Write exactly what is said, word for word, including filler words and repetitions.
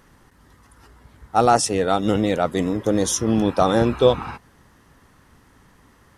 Alla sera non era avvenuto nessun mutamento